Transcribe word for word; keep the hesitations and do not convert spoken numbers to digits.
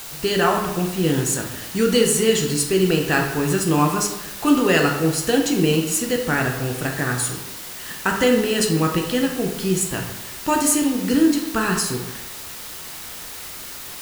ter autoconfiança e o desejo de experimentar coisas novas quando ela constantemente se depara com o fracasso. Até mesmo uma pequena conquista pode ser um grande passo